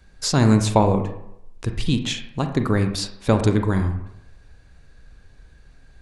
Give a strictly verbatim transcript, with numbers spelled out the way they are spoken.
Silence followed. The peach, like the grapes, fell to the ground.